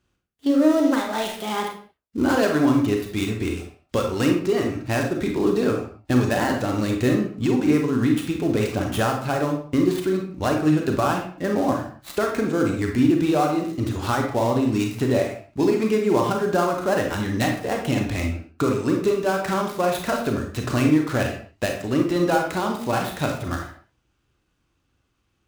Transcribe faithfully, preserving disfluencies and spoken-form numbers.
You ruined my life, Dad. Not everyone gets B two B, but LinkedIn has the people who do. And with ads on LinkedIn, you'll be able to reach people based on job title, industry, likelihood to buy, and more. Start converting your B two B audience into high-quality leads today. We'll even give you a one hundred dollars credit on your next ad campaign. Go to linkedin.com slash customer to claim your credit. That's linkedin.com slash customer.